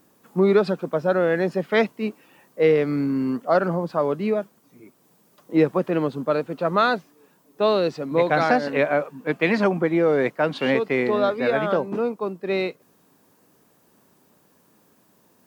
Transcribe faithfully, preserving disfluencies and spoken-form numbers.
muy grosas que pasaron en ese festi. Eh, ahora nos vamos a Bolívar. Sí. Y después tenemos un par de fechas más. Todo desemboca. ¿Descansás? En... ¿Tenés algún periodo de descanso en Yo este todavía este no encontré